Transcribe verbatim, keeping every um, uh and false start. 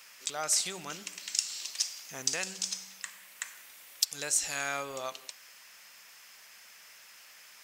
class human, and then let's have uh,